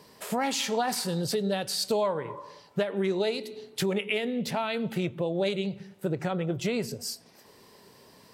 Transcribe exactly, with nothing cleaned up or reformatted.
fresh lessons in that story that relate to an end-time people waiting for the coming of Jesus.